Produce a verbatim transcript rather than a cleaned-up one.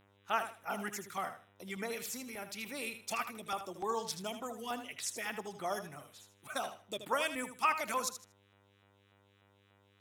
Hi, I'm Richard Karn, and you may have seen me on T V talking about the world's number one expandable garden hose. Well, the brand new Pocket Hose